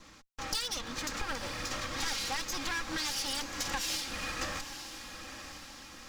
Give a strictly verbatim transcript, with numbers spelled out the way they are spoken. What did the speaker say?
Dang it, it's recorded. Oh, that's a drop match, champ.